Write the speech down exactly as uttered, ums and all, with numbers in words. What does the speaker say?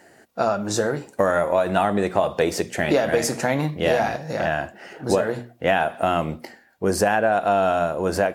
Uh, Missouri. Or well, in the Army, they call it basic training. Yeah, right? basic training. Yeah, yeah. yeah. yeah. Missouri. What, yeah. Um, was that a, uh, was that